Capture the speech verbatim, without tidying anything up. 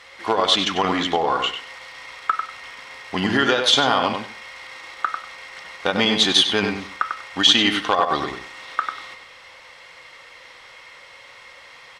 across each one of these bars. When you hear that sound, that means it's been received properly.